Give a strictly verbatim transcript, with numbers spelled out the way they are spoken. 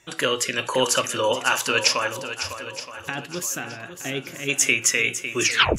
Guilty in a court of law after a trial. Adwa Salah, aka T T, was